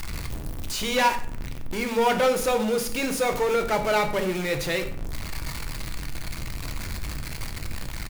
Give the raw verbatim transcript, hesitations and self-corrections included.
छिया ई मॉडल सब मुश्किल से कोनो कपड़ा पहिरने छै